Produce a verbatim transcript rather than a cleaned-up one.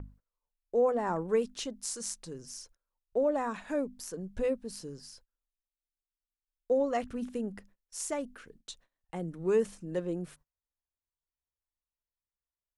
all our wretched sisters, all our hopes and purposes, all that we think sacred and worth living for.